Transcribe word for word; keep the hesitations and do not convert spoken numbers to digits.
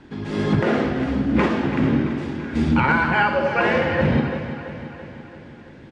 I have a friend.